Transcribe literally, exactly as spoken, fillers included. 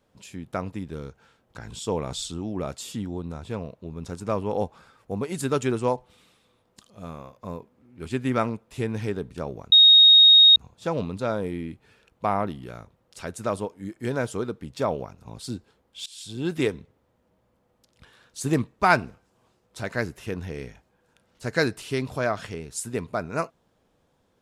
去当地的感受啦、食物啦、气温啦，像我们才知道说，哦，我们一直都觉得说，呃呃，有些地方天黑的比较晚，像我们在巴黎啊，才知道说，原来所谓的比较晚哦，是十点、十点半才开始天黑，才开始天快要黑，十点半。那